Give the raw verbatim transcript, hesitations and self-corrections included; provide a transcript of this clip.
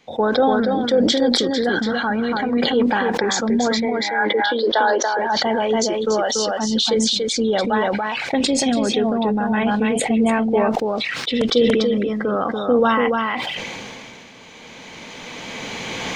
活动就真的组织的很好，因为他们可以把比如说陌生人啊就聚集到一起，然后大家一起做喜欢的事情，去野外。像之前我就跟我妈妈一起参加过，就是这边的一个户外。